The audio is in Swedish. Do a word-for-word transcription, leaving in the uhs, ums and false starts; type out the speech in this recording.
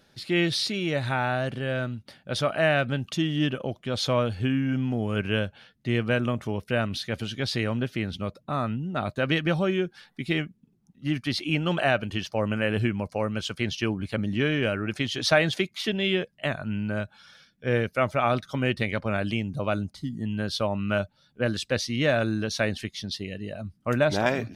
Vi ska ju se här, jag sa äventyr och jag sa humor. Det är väl de två främsta. Jag försöker se om det finns något annat. Ja, vi, vi har ju, vi kan ju givetvis inom äventyrsformen eller humorformen så finns det ju olika miljöer. Och det finns ju, science fiction är ju en. Eh, framförallt kommer jag ju tänka på den här Linda och Valentin som eh, väldigt speciell science fiction-serie. Har du läst Nej, den?